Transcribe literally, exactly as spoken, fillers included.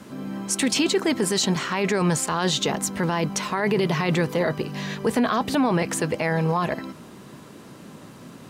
Strategically positioned hydro massage jets provide targeted hydrotherapy with an optimal mix of air and water.